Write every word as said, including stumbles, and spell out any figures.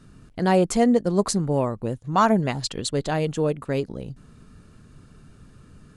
and I attended the Luxembourg with modern masters, which I enjoyed greatly.